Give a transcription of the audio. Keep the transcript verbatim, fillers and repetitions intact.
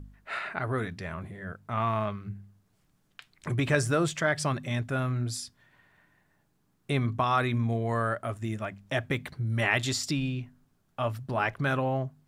I wrote it down here. Um, because those tracks on Anthems embody more of the like epic majesty of black metal